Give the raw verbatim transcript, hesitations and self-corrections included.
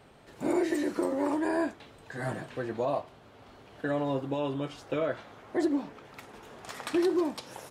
Oh, this is Corona. Corona. Where's your ball? Corona loves the ball as much as Thor. Where's the ball? Where's the ball?